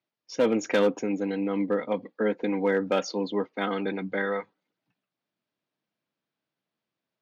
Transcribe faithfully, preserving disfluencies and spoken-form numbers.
Seven skeletons and a number of earthenware vessels were found in a barrow.